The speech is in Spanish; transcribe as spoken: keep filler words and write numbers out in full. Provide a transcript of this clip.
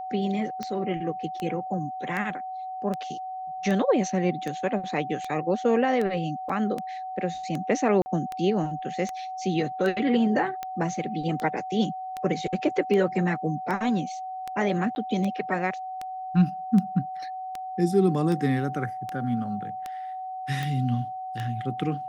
opines sobre lo que quiero comprar, porque yo no voy a salir yo sola, o sea, yo salgo sola de vez en cuando, pero siempre salgo contigo, entonces si yo estoy linda, va a ser bien para ti, por eso es que te pido que me acompañes, además tú tienes que pagar. Eso es lo malo de tener la tarjeta a mi nombre. Ay, no, ay, el otro,